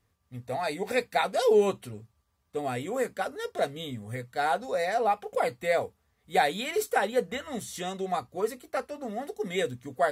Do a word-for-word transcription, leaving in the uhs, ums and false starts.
Então aí o recado é outro. Então aí o recado não é para mim, o recado é lá para o quartel. E aí ele estaria denunciando uma coisa que está todo mundo com medo, que o quartel